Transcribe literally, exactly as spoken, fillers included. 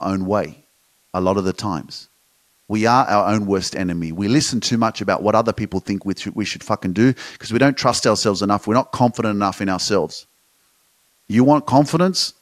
own way a lot of the times. We are our own worst enemy. We listen too much about what other people think we should, we should fucking do because we don't trust ourselves enough. We're not confident enough in ourselves. You want confidence?